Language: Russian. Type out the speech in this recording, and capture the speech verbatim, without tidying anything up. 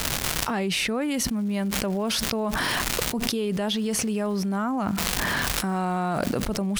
А еще есть момент того, что, окей, даже если я узнала, а, потому что